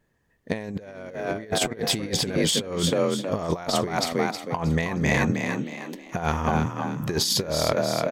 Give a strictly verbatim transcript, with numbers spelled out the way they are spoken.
And uh, we had sort of teased an episode uh, last week, last week on Man Man Man Man. Um, this uh,